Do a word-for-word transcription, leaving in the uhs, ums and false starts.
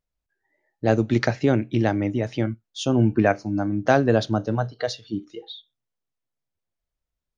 La duplicación y la mediación son un pilar fundamental de las matemáticas egipcias.